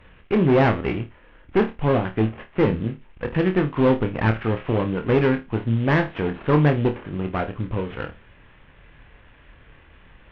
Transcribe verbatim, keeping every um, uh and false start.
In reality, this Pollock is thin, a tentative groping after a form that later was mastered so magnificently by the composer.